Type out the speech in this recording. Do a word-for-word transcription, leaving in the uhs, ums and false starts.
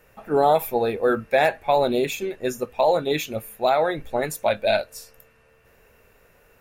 Pterophily, or bat pollination, is the pollination of flowering plants by bats.